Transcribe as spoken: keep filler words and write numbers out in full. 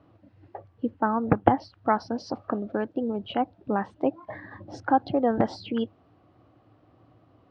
He found the best process of converting reject plastic scattered on the street.